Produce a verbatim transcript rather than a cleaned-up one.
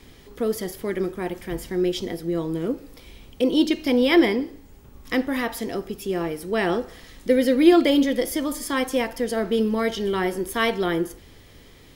process for democratic transformation, as we all know. In Egypt and Yemen, and perhaps in O P T I as well, there is a real danger that civil society actors are being marginalized and sidelined